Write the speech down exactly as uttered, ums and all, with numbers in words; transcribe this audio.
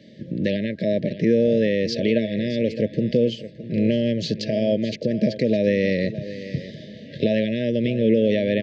de ganar cada partido, de salir a ganar los tres puntos. No hemos echado más cuentas que la de, la de ganar el domingo y luego ya veremos.